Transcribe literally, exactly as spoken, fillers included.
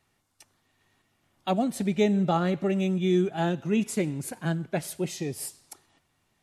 I want to begin by bringing you uh, greetings and best wishes.